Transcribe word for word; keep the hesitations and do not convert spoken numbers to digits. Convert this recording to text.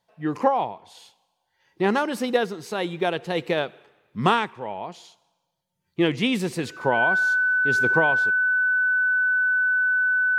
your cross. Now notice he doesn't say you got to take up my cross. You know, Jesus' cross is the cross of